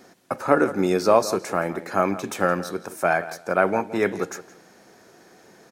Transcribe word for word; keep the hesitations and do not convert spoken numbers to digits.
A part of me is also trying to come to terms with the fact that I won't be able to tr-